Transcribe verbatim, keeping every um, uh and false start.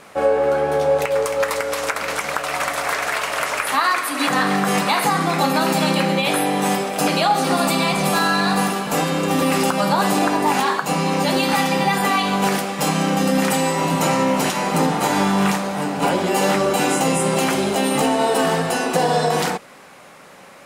次は皆さんもご存知の曲です。手拍子をお願いします。ご存知の方は一緒に歌ってください。